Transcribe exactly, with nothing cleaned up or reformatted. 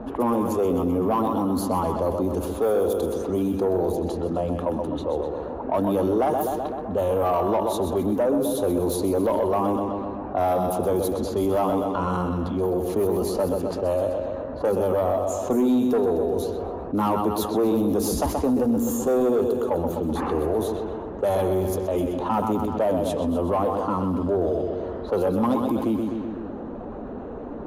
Drives in on your right hand side, there'll be the first of three doors into the main conference hall. On your left there are lots of windows, so you'll see a lot of light um, for those who can see light, and you'll feel the sunlight there. So there are three doors. Now between the second and third conference doors there is a padded bench on the right hand wall, so there might be people